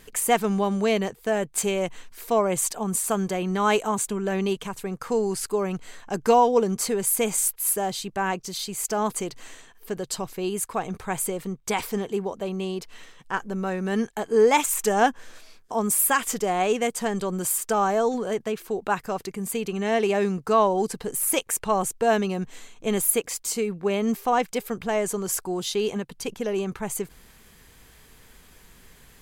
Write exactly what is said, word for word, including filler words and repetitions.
seven one win at third tier Forest on Sunday night. Arsenal loanee Catherine Cool scoring a goal and two assists uh, she bagged as she started for the Toffees. Quite impressive and definitely what they need at the moment. At Leicester on Saturday, they turned on the style. They fought back after conceding an early own goal to put six past Birmingham in a six two win. Five different players on the score sheet and a particularly impressive